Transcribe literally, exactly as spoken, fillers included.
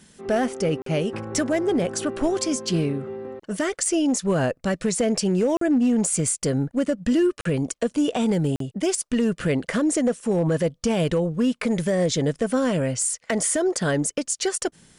birthday cake to when the next report is due. Vaccines work by presenting your immune system with a blueprint of the enemy. This blueprint comes in the form of a dead or weakened version of the virus, and sometimes it's just a